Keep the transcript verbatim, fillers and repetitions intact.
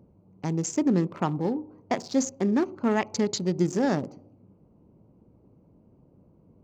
And the cinnamon crumble adds just enough character to the dessert.